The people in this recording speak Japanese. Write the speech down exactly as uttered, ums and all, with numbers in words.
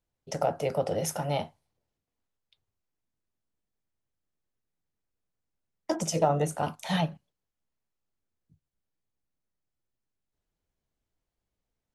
とかっていうことですかね。ちょっと違うんですか？はい。